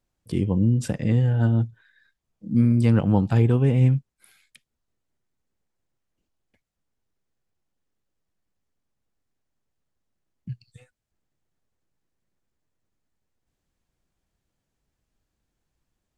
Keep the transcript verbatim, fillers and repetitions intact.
chị vẫn sẽ ờ, dang rộng vòng tay đối với em.